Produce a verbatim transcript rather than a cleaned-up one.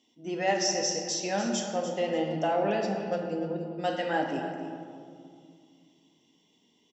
Diverses seccions contenen taules amb contingut matemàtic.